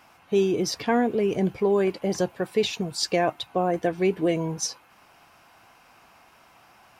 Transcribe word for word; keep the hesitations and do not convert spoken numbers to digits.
He is currently employed as a professional scout by the Red Wings.